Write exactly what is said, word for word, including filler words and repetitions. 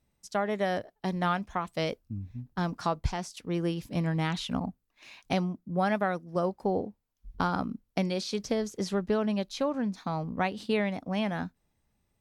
started a, a nonprofit mm-hmm. um, called Pest Relief International. And one of our local um, initiatives is we're building a children's home right here in Atlanta